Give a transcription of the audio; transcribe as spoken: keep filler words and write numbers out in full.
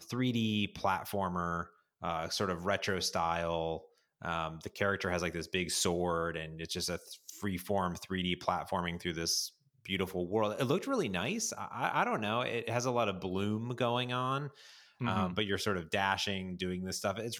three D platformer, uh, sort of retro style. Um, the character has like this big sword, and it's just a free-form three D platforming through this beautiful world. It looked really nice. I, I don't know. It has a lot of bloom going on, mm-hmm. um, but you're sort of dashing, doing this stuff. It's